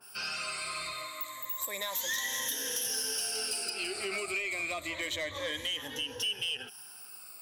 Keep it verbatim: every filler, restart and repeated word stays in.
Goedenavond. U, u moet rekenen dat hij dus uit uh, negentien tien...